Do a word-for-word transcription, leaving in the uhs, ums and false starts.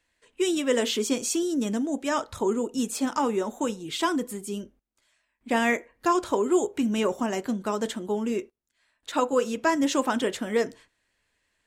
愿意为了实现新一年的目标投入一千澳元或以上的资金。然而，高投入并没有换来更高的成功率。超过一半的受访者承认，